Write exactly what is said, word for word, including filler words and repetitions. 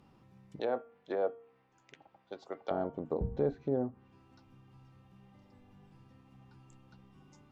Yep, yep. It's got time to build this here.